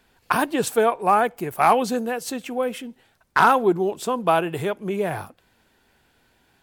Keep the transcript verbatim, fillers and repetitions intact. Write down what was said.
I just felt like if I was in that situation, I would want somebody to help me out.